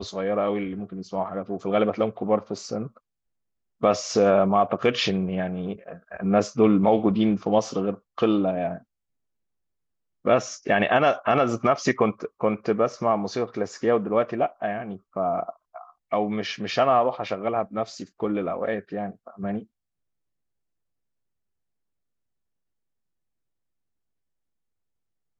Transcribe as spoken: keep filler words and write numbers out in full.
صغيره قوي اللي ممكن يسمعوا حاجات، وفي الغالب هتلاقيهم كبار في السن. بس آه، ما اعتقدش ان يعني الناس دول موجودين في مصر غير قله يعني. بس يعني انا انا ذات نفسي كنت كنت بسمع موسيقى كلاسيكيه، ودلوقتي لا يعني. ف او مش مش انا هروح اشغلها بنفسي في كل الاوقات يعني، فاهماني؟